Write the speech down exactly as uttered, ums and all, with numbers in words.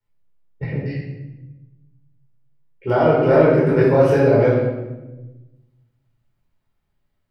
Claro, claro, ¿qué te dejó hacer? A ver.